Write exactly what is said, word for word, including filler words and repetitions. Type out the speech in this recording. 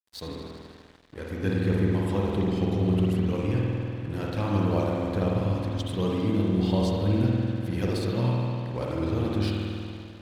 يعني ذلك فيما قالت الحكومة الفيدرالية أنها تعمل على متابعة الأستراليين المحاصرين في هذا الصراع، وأن وزارة